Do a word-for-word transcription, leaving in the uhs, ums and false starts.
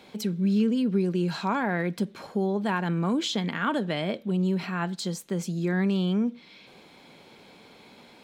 It's really, really hard to pull that emotion out of it when you have just this yearning